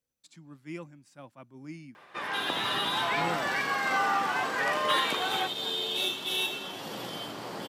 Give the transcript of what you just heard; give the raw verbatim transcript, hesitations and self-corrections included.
to reveal himself, I believe. Yeah.